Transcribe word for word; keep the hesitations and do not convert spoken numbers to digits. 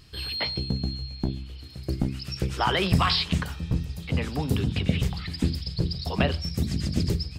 Sospetti. La ley básica en el mundo en que vivimos. Comer